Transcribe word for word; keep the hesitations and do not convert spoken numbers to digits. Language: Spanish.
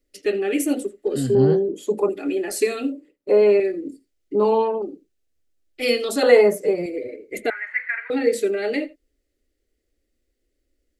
externalizan su, su, uh-huh. su contaminación, eh, no, eh, no se les eh, establece cargos adicionales